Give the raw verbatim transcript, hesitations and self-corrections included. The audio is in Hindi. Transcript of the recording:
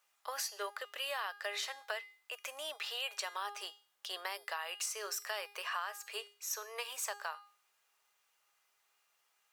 उस लोकप्रिय आकर्षण पर इतनी भीड़ जमा थी कि मैं गाइड से उसका इतिहास भी सुन नहीं सका।